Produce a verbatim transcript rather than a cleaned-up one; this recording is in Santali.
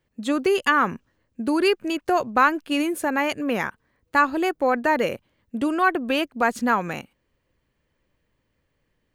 ᱡᱩᱫᱤ ᱟᱢ ᱫᱩᱨᱤᱵ ᱱᱤᱛᱚᱜ ᱵᱟᱝ ᱠᱤᱨᱤᱧ ᱥᱟᱱᱟᱭᱮᱫ ᱢᱮᱭᱟ, ᱛᱟᱦᱚᱞᱮ ᱯᱚᱨᱫᱟ ᱨᱮ 'ᱰᱩ ᱱᱚᱴ ᱵᱮᱜᱽ' ᱵᱟᱪᱷᱱᱟᱣ ᱢᱮ ᱾